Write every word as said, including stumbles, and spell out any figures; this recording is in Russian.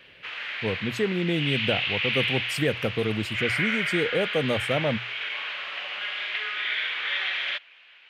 Вот. Но тем не менее, да, вот этот вот цвет, который вы сейчас видите, это на самом